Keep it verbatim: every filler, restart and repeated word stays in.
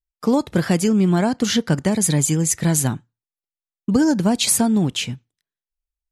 Клод проходил мимо ратуши, когда разразилась гроза. Было два часа ночи.